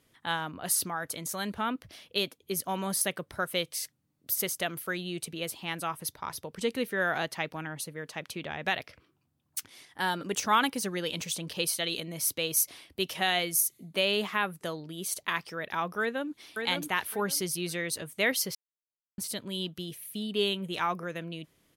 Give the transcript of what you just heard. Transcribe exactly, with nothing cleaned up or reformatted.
um, a smart insulin pump, it is almost like a perfect system for you to be as hands-off as possible, particularly if you're a type one or a severe type two diabetic. Um, Medtronic is a really interesting case study in this space because they have the least accurate algorithm, and that forces users of their system to constantly be feeding the algorithm new